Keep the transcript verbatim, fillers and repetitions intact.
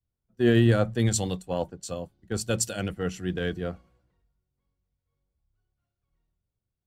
The uh, thing is on the twelfth itself, because that's the anniversary date, yeah.